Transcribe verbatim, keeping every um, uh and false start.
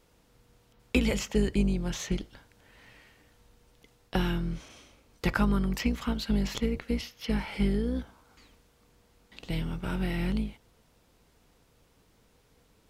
et eller andet sted ind i mig selv. Um, der kommer nogle ting frem, som jeg slet ikke vidste, jeg havde. Lad mig bare være ærlig.